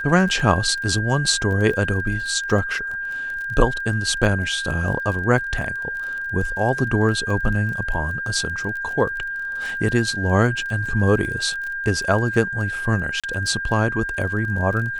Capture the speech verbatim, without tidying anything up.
The ranch house is a one-story adobe structure, built in the Spanish style of a rectangle, with all the doors opening upon a central court. It is large and commodious, is elegantly furnished, and supplied with every modern